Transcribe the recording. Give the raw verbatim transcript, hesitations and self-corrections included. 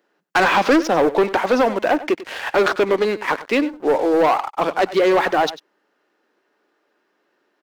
انا حافظها وكنت حافظها ومتاكد. اجي اختار ما بين حاجتين وادي اي واحده عشرة.